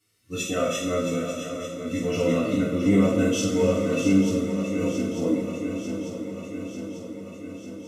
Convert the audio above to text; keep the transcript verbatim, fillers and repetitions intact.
Zaśmiała się nagle dziwożona i napełniła wnętrze mora wnętrznym, że mora wnętrznym płoni.